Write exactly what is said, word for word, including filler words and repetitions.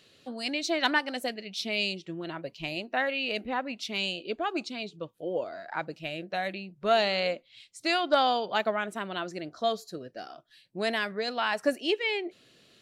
When it changed, I'm not going to say that it changed when I became thirty. It probably changed. It probably changed before I became thirty. But still, though, like around the time when I was getting close to it, though, when I realized, because even